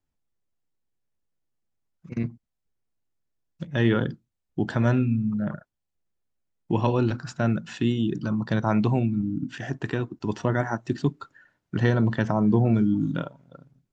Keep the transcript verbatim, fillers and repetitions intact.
مم. ايوه ايوه. وكمان، وهقول لك استنى، في لما كانت عندهم في حته كده كنت بتفرج عليها على التيك توك، اللي هي لما كانت عندهم